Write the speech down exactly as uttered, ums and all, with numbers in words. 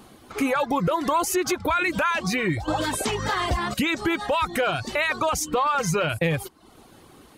Que algodão doce de qualidade. Que pipoca é gostosa. É